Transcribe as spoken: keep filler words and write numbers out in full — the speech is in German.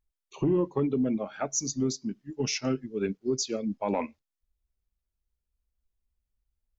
Früher konnte man nach Herzenslust mit Überschall über den Ozean ballern.